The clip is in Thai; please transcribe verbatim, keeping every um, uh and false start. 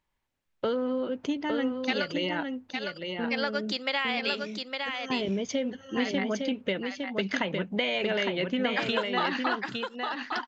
เออที่น่ารังเกีงั้นเรายจเลยอ่ะเอองั้นเราก็กินไม่ได้อะดิใช่ไม่ใช่ไม่ใช่มดที่แบบเป็นไข่มดแดงอะไรอย่างเงี้ยที่เราคิดนะ